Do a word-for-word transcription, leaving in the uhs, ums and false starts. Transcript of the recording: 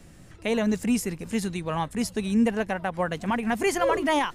கையில் வந்து ஃப்ரீஸ் இருக்குது. ஃப்ரீஸ் தூக்கி போடலாம். ஃப்ரீஸ் தூக்கி இந்த இடத்துல கரெக்டாக போட்டாச்சு. மாட்டிக்கிட்டா ஃப்ரீஸில் மாட்டிக்கிட்டாயா?